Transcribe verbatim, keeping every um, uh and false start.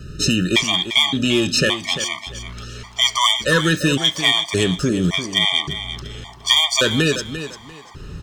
team, N B A champ, everything to improve. Admit.